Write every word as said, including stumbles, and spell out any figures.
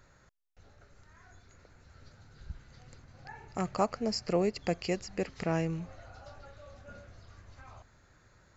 а как настроить пакет сберпрайм